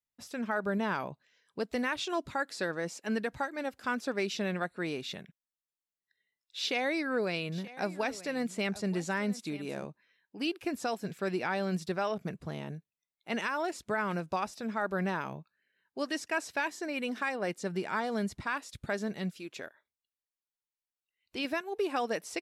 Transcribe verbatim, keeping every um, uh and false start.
Boston Harbor now with the National Park Service and the Department of Conservation and Recreation. Sherry Ruane Sherry of Weston Ruane and Sampson Design and Studio, Sampson. lead consultant for the island's development plan, and Alice Brown of Boston Harbor Now will discuss fascinating highlights of the island's past, present, and future. The event will be held at six